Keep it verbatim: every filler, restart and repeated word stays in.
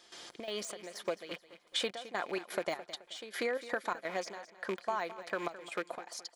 Nay, said Miss Woodley, she does not weep for that. She fears her father has not complied with her mother's request.